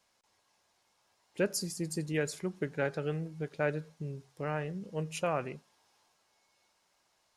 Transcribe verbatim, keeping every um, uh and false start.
Plötzlich sieht sie die als Flugbegleiterinnen verkleideten Brian und Charlie.